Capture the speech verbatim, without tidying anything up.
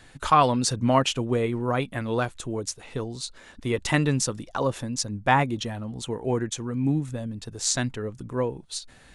Columns had marched away right and left towards the hills. The attendants of the elephants and baggage animals were ordered to remove them into the center of the groves.